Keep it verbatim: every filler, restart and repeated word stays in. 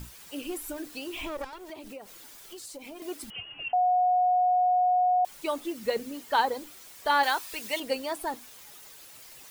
ਇਹ ਸੁਣ ਕੇ ਹੈਰਾਨ ਰਹਿ ਗਿਆ ਕਿ ਸ਼ਹਿਰ ਵਿੱਚ ਕਿਉਂਕਿ ਗਰਮੀ ਕਾਰਨ ਤਾਰਾਂ ਪਿਘਲ ਗਈਆਂ ਸਨ।